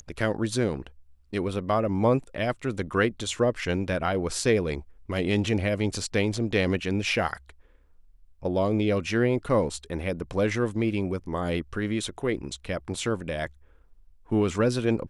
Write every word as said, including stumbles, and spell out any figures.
The Count resumed. It was about a month after the great disruption that I was sailing, my engine having sustained some damage in the shock, along the Algerian coast, and had the pleasure of meeting with my previous acquaintance, Captain Servadac, who was resident